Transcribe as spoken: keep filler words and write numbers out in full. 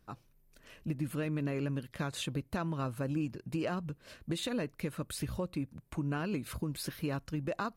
לדברי מנהל המרכז שבתמרה וליד דיאב, בשל ההתקף הפסיכוטי פונה לאבחון פסיכיאטרי בעכו.